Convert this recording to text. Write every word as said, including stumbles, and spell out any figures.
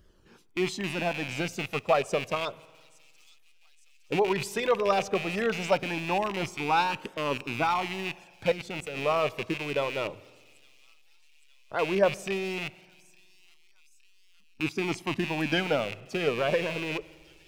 Issues that have existed for quite some time. And what we've seen over the last couple of years is like an enormous lack of value, patience, and love for people we don't know. All right, we have seen, we've seen this for people we do know, too, right? I mean,